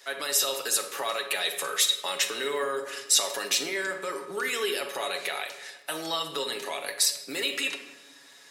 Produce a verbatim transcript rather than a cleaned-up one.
I describe myself as a product guy first, entrepreneur, software engineer, but really a product guy. I love building products. Many people